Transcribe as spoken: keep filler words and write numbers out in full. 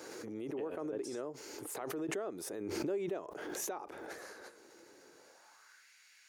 You need to work yeah, on the, you know, it's time for the drums. And no, you don't. Stop.